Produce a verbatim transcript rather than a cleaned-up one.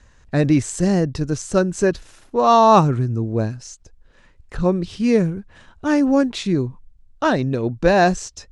And he said to the sunset far in the west, "Come here, I want you, I know best."